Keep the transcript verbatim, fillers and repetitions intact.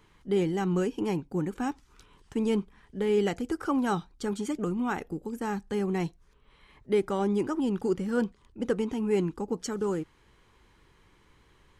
để làm mới hình ảnh của nước Pháp. Tuy nhiên, đây là thách thức không nhỏ trong chính sách đối ngoại của quốc gia Tây Âu này. Để có những góc nhìn cụ thể hơn, biên tập viên Thanh Huyền có cuộc trao đổi